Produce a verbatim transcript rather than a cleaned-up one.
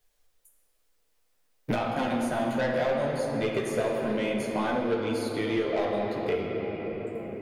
Not counting soundtrack albums, Naked Self remains final release studio album to date.